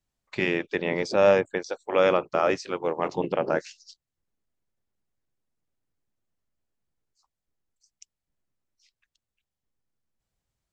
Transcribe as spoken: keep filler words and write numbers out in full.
que tenían esa defensa full adelantada y se le fueron al contraataque.